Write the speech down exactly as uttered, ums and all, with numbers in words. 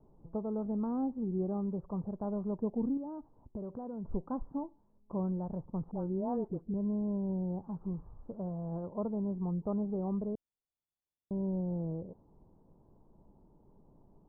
Todos los demás vivieron desconcertados lo que ocurría, pero claro, en su caso, con la responsabilidad de que tiene a sus eh, órdenes montones de hombres, eh,